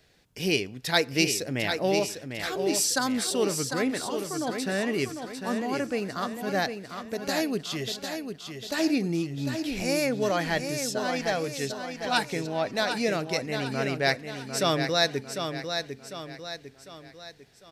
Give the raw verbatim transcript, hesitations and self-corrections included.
here, we'll take this here, amount, take or this amount, come to some amount, sort of agreement, sort offer of an alternative. alternative. I might have been up for that, but they would just, they would just, they didn't even they didn't care what I had to say. They were just black and white. No, you're not getting any money back. So I'm glad the, so I'm glad the, so I'm glad the, so I'm glad the.